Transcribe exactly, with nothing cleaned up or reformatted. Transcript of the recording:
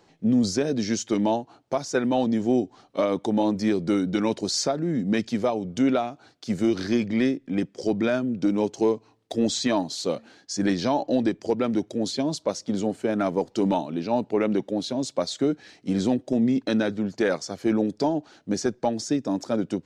nous aide justement, pas seulement au niveau, euh, comment dire, de, de notre salut, mais qui va au-delà, qui veut régler les problèmes de notre conscience. Si les gens ont des problèmes de conscience parce qu'ils ont fait un avortement, les gens ont des problèmes de conscience parce qu'ils ont commis un adultère. Ça fait longtemps, mais cette pensée est en train de te